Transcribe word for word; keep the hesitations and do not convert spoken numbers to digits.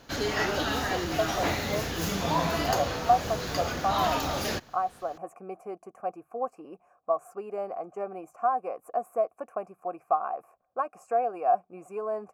Iceland has committed to twenty forty, while Sweden and Germany's targets are set for twenty forty-five. Like Australia, New Zealand,